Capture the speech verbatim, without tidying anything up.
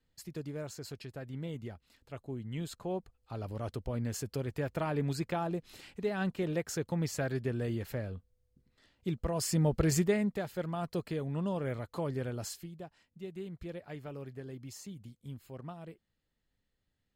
gestito diverse società di media, tra cui News Corp, ha lavorato poi nel settore teatrale e musicale ed è anche l'ex commissario dell'A F L. Il prossimo presidente ha affermato che è un onore raccogliere la sfida di adempiere ai valori dell'A B C, di informare